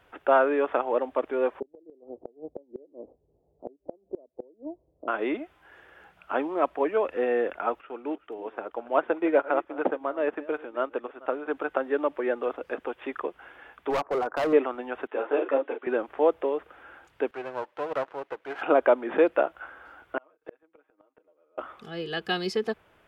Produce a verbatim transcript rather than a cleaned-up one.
estadios a jugar un partido de fútbol y los estadios están llenos. Hay tanto apoyo ahí, hay un apoyo eh, absoluto, o sea, como hacen ligas cada fin de semana es impresionante, los estadios siempre están llenos apoyando a estos chicos. Tú vas por la calle, los niños se te acercan, te piden fotos, te piden autógrafos, te piden la camiseta. Es impresionante, la verdad. Ay, la camiseta